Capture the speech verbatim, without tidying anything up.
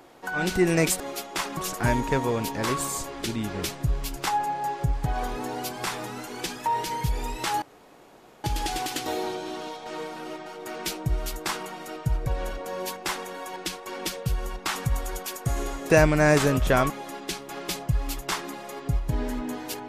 Until next time, I'm Kevin Ellis. Good evening. Harmonize and champ.